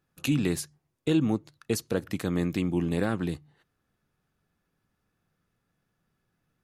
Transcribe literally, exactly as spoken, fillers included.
Aquiles, Helmut es prácticamente invulnerable.